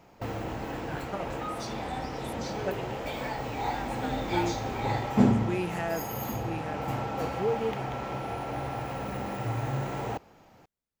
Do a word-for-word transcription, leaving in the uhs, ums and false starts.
we, we have we have avoided